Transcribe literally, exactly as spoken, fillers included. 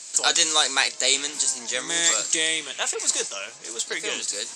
I didn't like Matt Damon just in general. Matt but Damon. That film was good though. It was pretty good. It was good.